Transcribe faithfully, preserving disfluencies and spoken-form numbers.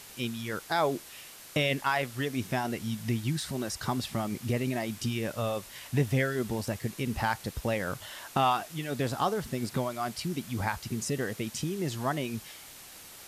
in, year out. And I've really found that you, the usefulness comes from getting an idea of the variables that could impact a player. Uh, you know, there's other things going on, too, that you have to consider. If a team is running